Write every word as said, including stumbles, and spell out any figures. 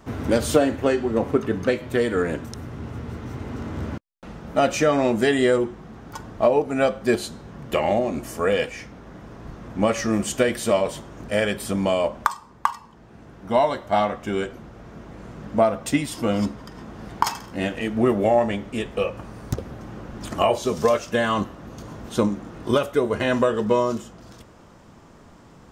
That same plate we're going to put the baked tater in. Not shown on video, I opened up this Dawn Fresh mushroom steak sauce, added some uh, garlic powder to it, about a teaspoon, and it, we're warming it up. I also brushed down some leftover hamburger buns.